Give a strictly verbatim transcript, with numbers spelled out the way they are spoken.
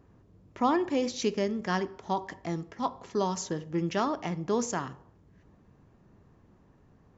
Prawn Paste Chicken, Garlic Pork and Pork Floss with Brinjal and Dosa